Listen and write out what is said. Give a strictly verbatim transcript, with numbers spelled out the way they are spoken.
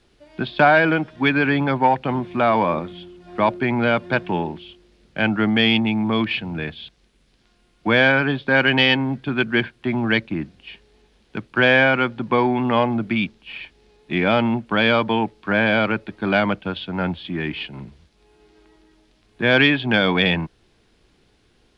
The silent withering of autumn flowers, dropping their petals and remaining motionless. Where is there an end to the drifting wreckage? The prayer of the bone on the beach, the unprayable prayer at the calamitous Annunciation. There is no end.